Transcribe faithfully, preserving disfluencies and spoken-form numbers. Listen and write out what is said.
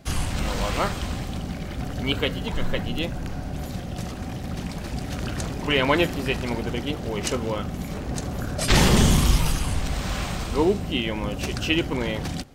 Ну ладно. Не хотите, как хотите. Блин, я монетки взять не могу, да прикинь. Ой, еще двое. Голубки, ё-моё, черепные.